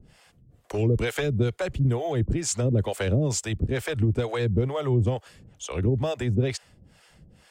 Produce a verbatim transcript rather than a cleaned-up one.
Pour le préfet de Papineau et président de la conférence des préfets de l'Outaouais, Benoît Lauzon, ce regroupement des directions